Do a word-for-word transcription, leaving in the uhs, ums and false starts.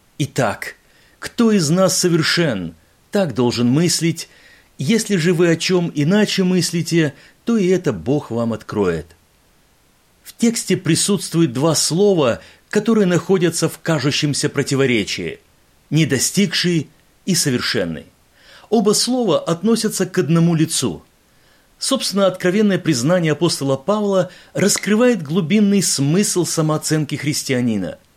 Итак, кто из нас совершен? Так должен мыслить. Если же вы о чем иначе мыслите, то и это Бог вам откроет. В тексте присутствует два слова, которые находятся в кажущемся противоречии – «недостигший» и «совершенный». Оба слова относятся к одному лицу. Собственно, откровенное признание апостола Павла раскрывает глубинный смысл самооценки христианина.